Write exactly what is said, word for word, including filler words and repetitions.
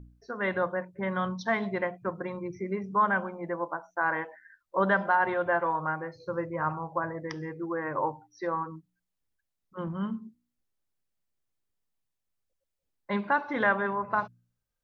Adesso vedo perché non c'è il diretto Brindisi-Lisbona, quindi devo passare o da Bari o da Roma. Adesso vediamo quale delle due opzioni. Mm-hmm. E infatti l'avevo fatto